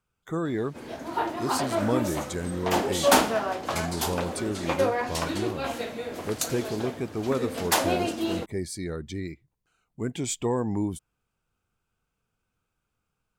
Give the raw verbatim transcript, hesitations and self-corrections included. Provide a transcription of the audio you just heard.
Courier, this is Monday, January eighth. I'm your volunteer leader, Bob Young. Let's take a look at the weather forecast from K C R G. Winter storm moves